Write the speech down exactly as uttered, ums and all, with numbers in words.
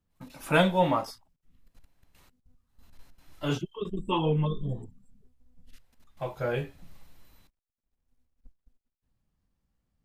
Frango ou massa? As duas ou só uma? uma? Ok.